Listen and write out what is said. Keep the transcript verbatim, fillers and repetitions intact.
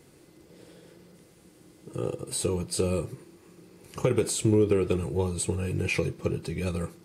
Uh, so it's uh, quite a bit smoother than it was when I initially put it together.